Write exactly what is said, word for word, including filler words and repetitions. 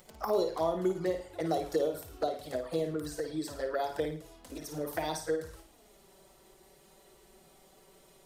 all the arm movement and like the like you know hand moves they use when they're rapping. It gets more faster.